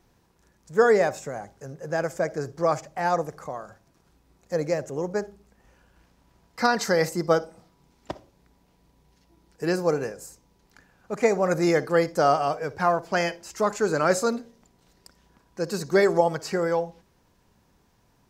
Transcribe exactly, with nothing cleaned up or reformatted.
It's very abstract, and that effect is brushed out of the car. And again, it's a little bit contrasty, but it is what it is. Okay, one of the uh, great uh, uh, power plant structures in Iceland. That's just great raw material.